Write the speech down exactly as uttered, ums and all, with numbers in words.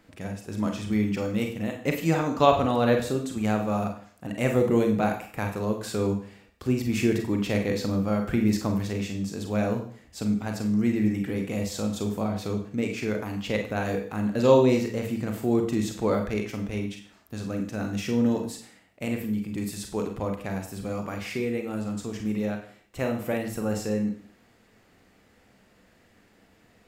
podcast as much as we enjoy making it. If you haven't caught up on all our episodes, we have a, an ever-growing back catalogue, so please be sure to go and check out some of our previous conversations as well. Some had some really, really great guests on so far, so make sure and check that out. And as always, if you can afford to support our Patreon page, there's a link to that in the show notes. Anything you can do to support the podcast as well by sharing us on social media, telling friends to listen.